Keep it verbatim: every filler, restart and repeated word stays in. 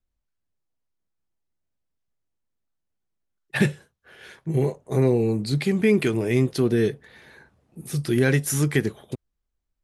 もう、あの、受験勉強の延長でずっとやり続けて、ここ